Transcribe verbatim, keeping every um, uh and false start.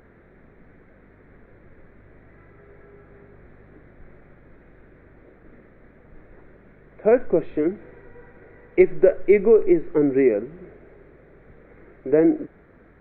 Third question, if the ego is unreal, then